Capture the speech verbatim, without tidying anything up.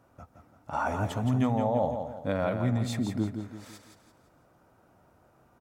아, 이런 전문 용어 네, 알고 있는 친구들